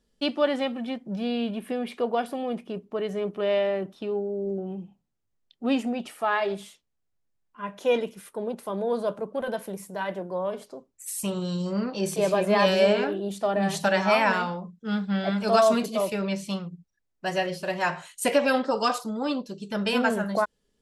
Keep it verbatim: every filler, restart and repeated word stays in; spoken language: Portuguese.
E, por exemplo, de, de, de filmes que eu gosto muito, que, por exemplo, é que o Will Smith faz, aquele que ficou muito famoso, A Procura da Felicidade, eu gosto, Sim, que esse é filme baseado é em, em história uma história real, né? real. É Uhum. Eu gosto top, muito de top. filme assim, baseado em história real. Você quer ver um que eu gosto muito, que também é baseado Hum, na qual?